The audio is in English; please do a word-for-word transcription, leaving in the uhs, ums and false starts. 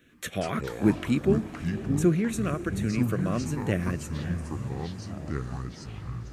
talk with people. So here's an opportunity for moms and dads